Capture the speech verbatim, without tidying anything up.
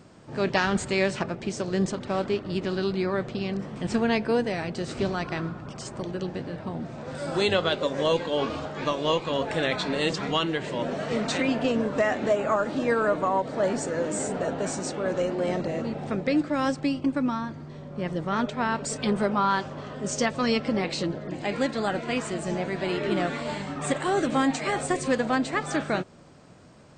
Go downstairs, have a piece of linzer torte, eat a little European. And so when I go there, I just feel like I'm just a little bit at home. We know about the local, the local connection, and it's wonderful. Intriguing that they are here of all places, that this is where they landed. From Bing Crosby in Vermont, you have the Von Trapps in Vermont. It's definitely a connection. I've lived a lot of places, and everybody, you know, said, oh, the Von Trapps, that's where the Von Trapps are from.